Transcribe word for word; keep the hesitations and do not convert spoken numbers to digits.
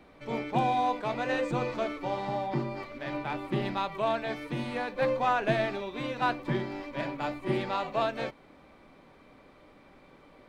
Poupons comme les autres font. Mais ma fille, ma bonne fille, de quoi les nourriras-tu? Mais ma fille, ma bonne